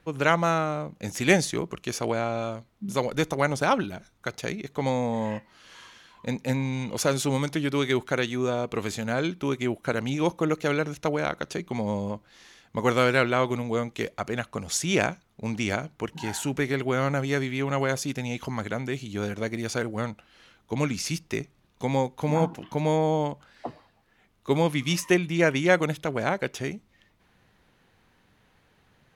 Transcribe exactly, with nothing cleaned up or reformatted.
drama en silencio, porque esa weá, de esta weá no se habla, ¿cachai? Es como... En, en, o sea, en su momento yo tuve que buscar ayuda profesional, tuve que buscar amigos con los que hablar de esta weá, ¿cachai? Como... Me acuerdo de haber hablado con un weón que apenas conocía un día, porque supe que el weón había vivido una weá así, tenía hijos más grandes, y yo de verdad quería saber, weón, ¿cómo lo hiciste? ¿Cómo, cómo, cómo, cómo viviste el día a día con esta weá, cachai?